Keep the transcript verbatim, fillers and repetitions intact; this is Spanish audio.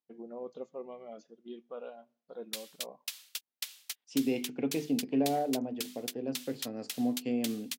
de alguna u otra forma me va a servir para, para el nuevo trabajo. Sí, de hecho creo que siento que la, la mayor parte de las personas como que